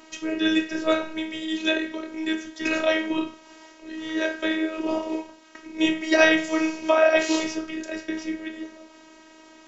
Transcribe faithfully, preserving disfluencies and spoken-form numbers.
when the latest one, maybe like got in the future I work, maybe I buy a more, maybe iPhone, but iPhone is a bit expensive already.